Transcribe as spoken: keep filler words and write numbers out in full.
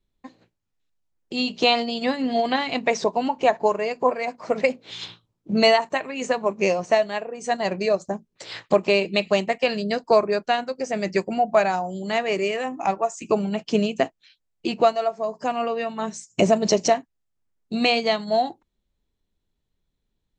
y que el niño en una empezó como que a correr, a correr, a correr. Me da hasta risa porque, o sea, una risa nerviosa, porque me cuenta que el niño corrió tanto que se metió como para una vereda, algo así como una esquinita, y cuando lo fue a buscar no lo vio más. Esa muchacha me llamó